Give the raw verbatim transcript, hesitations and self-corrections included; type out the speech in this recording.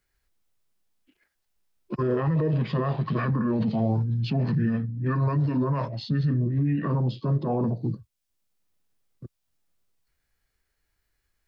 آه، أنا برضه بصراحة كنت بحب الرياضة طبعا من صغري، يعني هي المادة اللي أنا حسيت إن إيه أنا مستمتع وأنا باخدها.